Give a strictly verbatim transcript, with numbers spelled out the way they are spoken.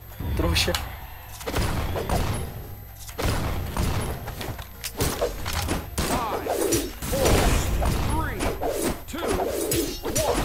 Trouxa.